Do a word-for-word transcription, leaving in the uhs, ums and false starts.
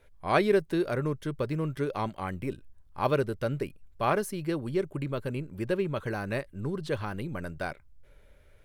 ஆயிரத்து அறுநூற்று பதினொன்று ஆம் ஆண்டில், அவரது தந்தை பாரசீக உயர் குடிமகனின் விதவை மகளான நூர் ஜஹானை மணந்தார்.